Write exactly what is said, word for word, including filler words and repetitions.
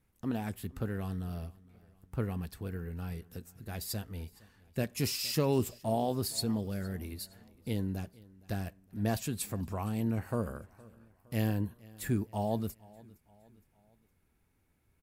I'm going to actually put it on uh, put it on my Twitter tonight. That the guy sent me. That just shows all the similarities in that that message from Brian to her, and to all the